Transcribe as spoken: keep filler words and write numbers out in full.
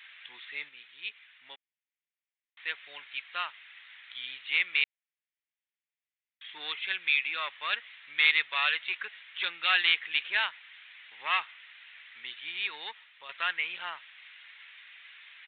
तुसे मिगी से फोन किया कि जे मैं सोशल मीडिया पर मेरे बारे च एक चंगा लेख लिखिया। वाह, मिगी ओ पता नहीं हा।